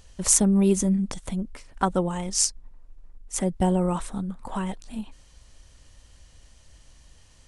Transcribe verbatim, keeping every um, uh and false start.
"I've some reason to think otherwise," said Bellerophon quietly.